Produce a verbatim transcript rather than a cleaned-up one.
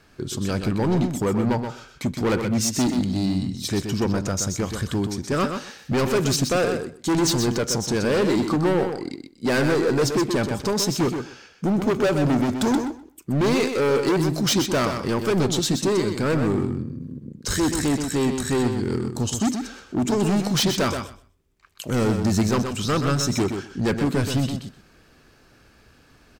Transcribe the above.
sont miraculeusement nuls, probablement que pour la publicité, il, est, il se lève toujours le matin à cinq heures très tôt, et cetera. Mais en fait, je ne sais pas quel est son état de santé réel et comment... Il y a un, un aspect qui est important, c'est que vous ne pouvez pas vous lever tôt, mais euh, et vous coucher tard. Et en fait, notre société est quand même euh, très, très, très, très euh, construite autour du coucher tard. Euh, des exemples tout simples, hein, c'est qu'il n'y a plus aucun film qui...